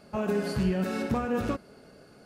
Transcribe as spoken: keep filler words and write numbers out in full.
parecía para